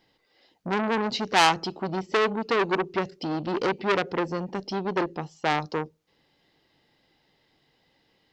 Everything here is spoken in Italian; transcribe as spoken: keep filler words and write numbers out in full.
Vengono citati qui di seguito i gruppi attivi e più rappresentativi del passato.